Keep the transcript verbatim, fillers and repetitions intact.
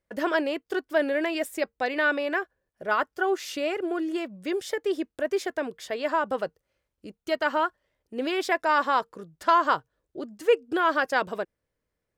अधमनेतृत्वनिर्णयस्य परिणामेन रात्रौ शेर् मूल्ये विंशतिः प्रतिशतं क्षयः अभवत् इत्यतः निवेशकाः क्रुद्धाः उद्विग्नाः च अभवन्।